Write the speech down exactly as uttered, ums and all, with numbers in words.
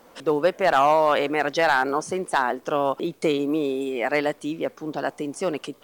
dove però emergeranno senz'altro i temi relativi appunto all'attenzione che